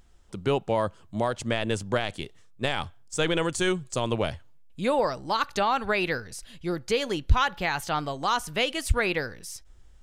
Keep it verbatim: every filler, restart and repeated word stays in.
the Built Bar March Madness bracket. Now, segment number two, it's on the way. You're Locked On Raiders, your daily podcast on the Las Vegas Raiders.